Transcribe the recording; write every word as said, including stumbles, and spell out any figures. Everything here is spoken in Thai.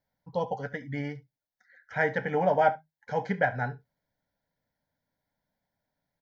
ตัวปกติดีใครจะไปรู้หรอว่าเขาคิดแบบนั้น